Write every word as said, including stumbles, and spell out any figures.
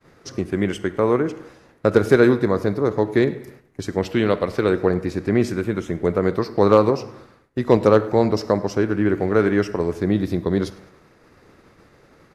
quince mil espectadores. La tercera y última, el centro de hockey, que se construye en una parcela de cuarenta y siete mil setecientos cincuenta metros cuadrados y contará con dos campos aire libre con graderíos para doce mil y cinco mil espectadores.